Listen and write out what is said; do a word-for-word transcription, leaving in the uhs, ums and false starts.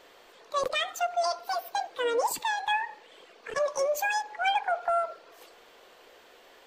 कैटान chocolate face पे garnish कर दो और एंजॉय कोल्ड कोको।